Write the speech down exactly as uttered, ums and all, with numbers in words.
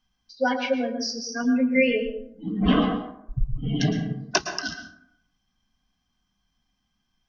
flatulence to some degree.